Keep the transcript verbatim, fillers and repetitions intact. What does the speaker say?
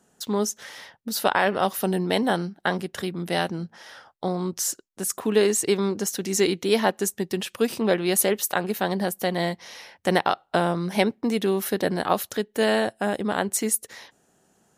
muss, muss vor allem auch von den Männern angetrieben werden. Und das Coole ist eben, dass du diese Idee hattest mit den Sprüchen, weil du ja selbst angefangen hast, deine, deine ähm, Hemden, die du für deine Auftritte äh, immer anziehst,